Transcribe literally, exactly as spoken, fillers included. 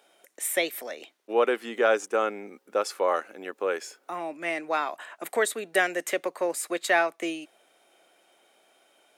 safely. What have you guys done thus far in your place? Oh, man, wow. Of course, we've done the typical switch out the